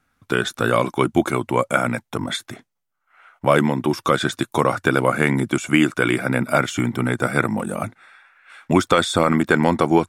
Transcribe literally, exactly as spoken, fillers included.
Testaja alkoi pukeutua äänettömästi. Vaimon tuskaisesti korahteleva hengitys viilteli hänen ärsyyntyneitä hermojaan. Muistaessaan, miten monta vuotta